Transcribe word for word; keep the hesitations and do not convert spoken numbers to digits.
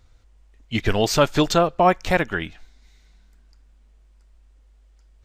You can also filter by category.